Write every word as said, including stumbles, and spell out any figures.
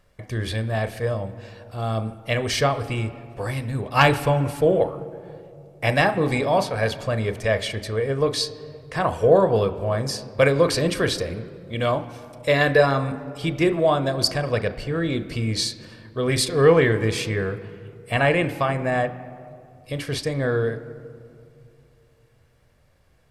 actors in that film. Um, and it was shot with the brand new iPhone four. And that movie also has plenty of texture to it. It looks kind of horrible at points, but it looks interesting, you know? And um, he did one that was kind of like a period piece released earlier this year, and I didn't find that interesting or